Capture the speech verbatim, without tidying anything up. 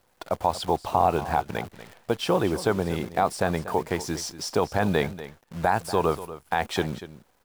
a possible pardon happening. But surely with so many outstanding court cases still pending, that sort of action